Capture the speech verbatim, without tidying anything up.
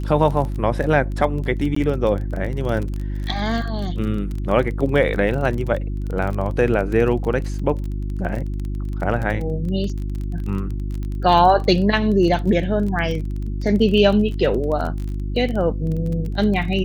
Không không không, nó sẽ là trong cái tivi luôn rồi. Đấy, nhưng mà À. ừm, nó là cái công nghệ đấy là như vậy, là nó tên là Zero Codex Box. Đấy, khá là hay. Ồ, nghe Ừm. có tính năng gì đặc biệt hơn ngoài xem tivi không? Như kiểu ờ, kết hợp ừm, âm nhạc hay